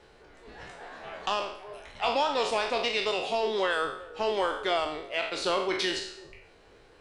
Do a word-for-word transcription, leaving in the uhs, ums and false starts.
Um, along those lines, I'll give you a little homework, homework um, episode, which is